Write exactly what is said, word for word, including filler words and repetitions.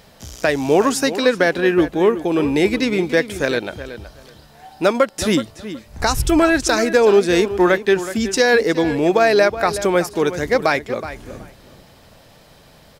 তাই মোটরসাইকেলের ব্যাটারির উপর কোনো নেগেটিভ ইম্প্যাক্ট ফেলে না। নাম্বার থ্রি, কাস্টমারের চাহিদা অনুযায়ী প্রোডাক্টের ফিচার এবং মোবাইল অ্যাপ কাস্টমাইজ করে থাকে বাইক লক।